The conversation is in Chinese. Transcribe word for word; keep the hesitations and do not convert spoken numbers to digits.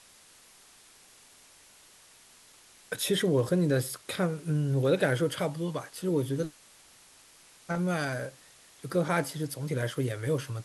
其实我和你的看，嗯，我的感受差不多吧。其实我觉得丹麦就哥哈，其实总体来说也没有什么。